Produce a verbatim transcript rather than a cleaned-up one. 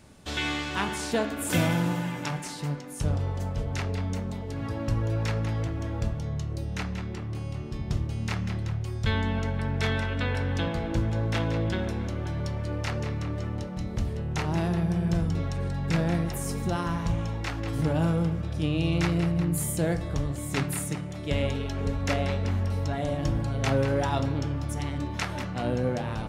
아셨죠 아셨죠 Our birds fly broken in circles. It's a game they play around and around.